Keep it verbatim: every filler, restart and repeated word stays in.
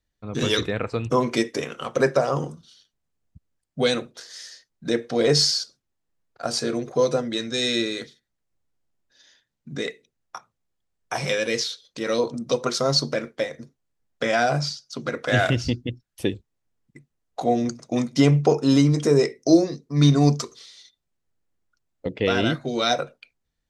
Bueno, Y pues sí, yo, tienes razón. aunque estén apretados. Bueno, después hacer un juego también de, de a- ajedrez. Quiero dos personas súper pe- pegadas, súper pegadas, Sí. con un tiempo límite de un minuto Ok. para jugar